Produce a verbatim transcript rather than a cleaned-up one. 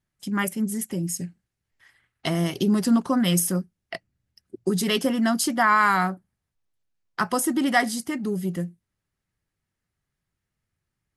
que mais tem desistência. É, e muito no começo. O direito, ele não te dá a possibilidade de ter dúvida.